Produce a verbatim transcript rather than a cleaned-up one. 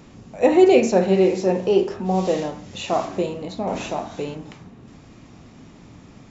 a headache is a headache it's an ache more than a sharp pain it's not a sharp pain